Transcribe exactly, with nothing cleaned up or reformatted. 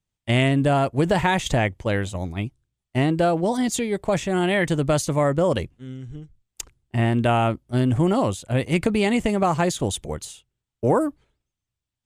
and uh, with the hashtag players only, and uh, we'll answer your question on air to the best of our ability. Mm-hmm. And uh, and who knows? It could be anything about high school sports, or